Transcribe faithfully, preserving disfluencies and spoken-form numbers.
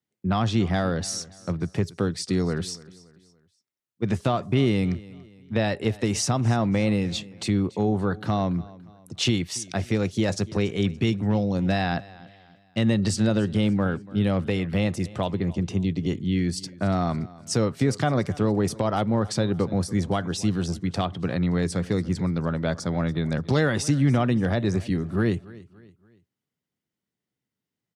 Najee Harris of the Pittsburgh Steelers, with the thought being that if they somehow manage to overcome the Chiefs, I feel like he has to play a big role in that. And then just another game where, you know, if they advance, he's probably going to continue to get used. Um, so it feels kind of like a throwaway spot. I'm more excited about most of these wide receivers, as we talked about anyway. So I feel like he's one of the running backs I want to get in there. Blair, I see you nodding your head as if you agree.